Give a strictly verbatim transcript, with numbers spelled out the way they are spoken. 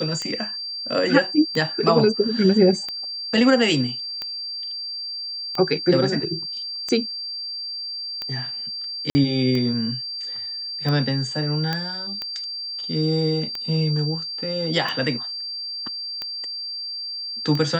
Conocida. Oh, ya, sí, ya, vamos. Películas conocidas. Películas de Disney. Ok, películas de Disney. Sí. Ya. Y déjame pensar en una que eh, me guste. Ya, la tengo. Tu personaje